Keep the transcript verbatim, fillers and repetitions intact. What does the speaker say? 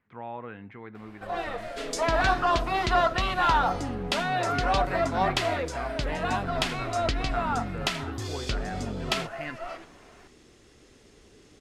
enthralled and enjoyed the movie the whole time. The, the toys I had, the little hand